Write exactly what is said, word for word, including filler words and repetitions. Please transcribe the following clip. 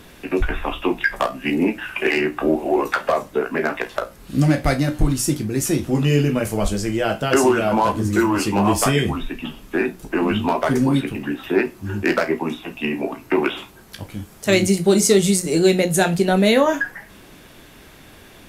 Et nous faisons tout qui est capable de venir et pour capable de mener enquête ça. Non, mais pas bien de policiers qui sont blessés. Premier élément d'information, c'est qu'il y a attaque. Heureusement, heureusement, pas de policiers qui sont blessés. Heureusement, pas de policiers qui sont blessés. Et pas de policiers qui mourent. Heureusement. Ça veut dire que les policiers juste remettent des armes qui n'en mettent pas?